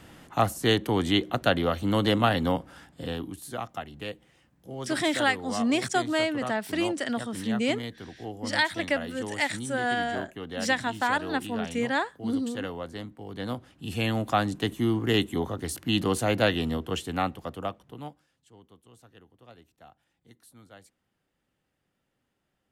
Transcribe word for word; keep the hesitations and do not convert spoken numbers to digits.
発生当時、辺りは日の出前の、えー、薄明かりで。Toen ging gelijk onze nicht ook mee met haar vriend en nog een vriendin. Dus eigenlijk hebben we het echt... Uh, we zijn gaan varen naar Formentera. Mm-hmm.